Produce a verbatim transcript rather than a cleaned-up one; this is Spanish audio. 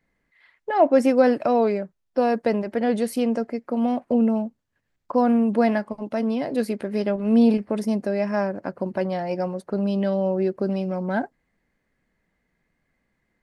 No, pues igual, obvio, todo depende, pero yo siento que como uno con buena compañía, yo sí prefiero mil por ciento viajar acompañada, digamos, con mi novio, con mi mamá.